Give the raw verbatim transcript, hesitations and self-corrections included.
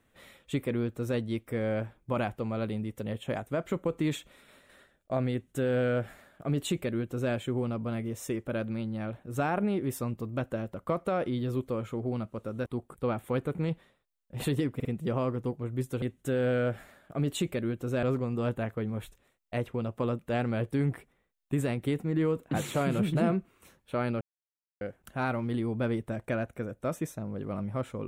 sikerült az egyik barátommal elindítani egy saját webshopot is, amit, amit sikerült az első hónapban egész szép eredménnyel zárni, viszont ott betelt a kata, így az utolsó hónapot a tudtuk tovább folytatni, és egyébként így a hallgatók most biztos itt, amit sikerült, az el azt gondolták, hogy most egy hónap alatt termeltünk tizenkét milliót, hát sajnos nem, sajnos három millió bevétel keletkezett, azt hiszem, vagy valami hasonló.